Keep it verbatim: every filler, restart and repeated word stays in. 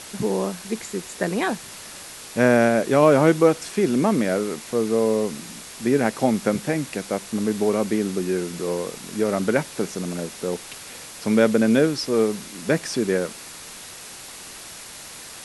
på Riksutställningar? Eh, ja, jag har ju börjat filma mer för att det är det här content-tänket att man vill både ha bild och ljud och göra en berättelse när man är ute. Och som webben är nu så växer ju det